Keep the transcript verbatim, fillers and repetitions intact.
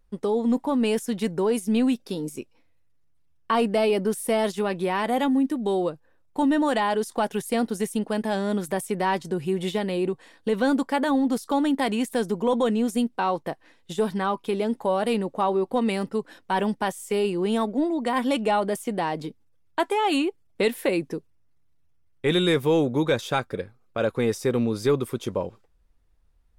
no começo de dois mil e quinze. A ideia do Sérgio Aguiar era muito boa, comemorar os quatrocentos e cinquenta anos da cidade do Rio de Janeiro, levando cada um dos comentaristas do Globo News em Pauta, jornal que ele ancora e no qual eu comento, para um passeio em algum lugar legal da cidade. Até aí, perfeito. Ele levou o Guga Chakra para conhecer o Museu do Futebol.